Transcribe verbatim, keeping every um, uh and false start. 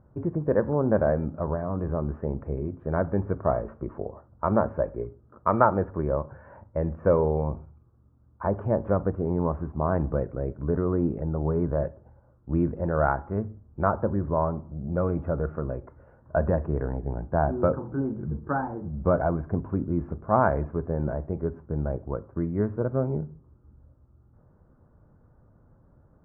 I like to think that everyone that I'm around is on the same page, and I've been surprised before. I'm not psychic. I'm not Miss Cleo, and so I can't jump into anyone else's mind, but like literally in the way that we've interacted, not that we've long known each other for like a decade or anything like that, you but completely surprised. But I was completely surprised within, I think it's been like what, three years that I've known you?